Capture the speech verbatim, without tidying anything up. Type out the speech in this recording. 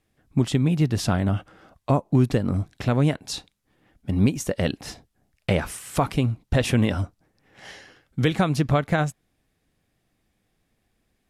multimediedesigner og uddannet clairvoyant. Men mest af alt er jeg fucking passioneret. Velkommen til podcast.